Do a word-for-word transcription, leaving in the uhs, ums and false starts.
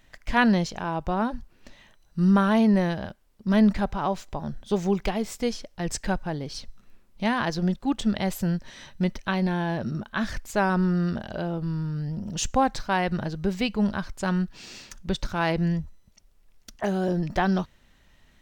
kann ich aber meine, meinen Körper aufbauen, sowohl geistig als körperlich. Ja, also mit gutem Essen, mit einer achtsamen ähm, Sport treiben, also Bewegung achtsam betreiben, äh, dann noch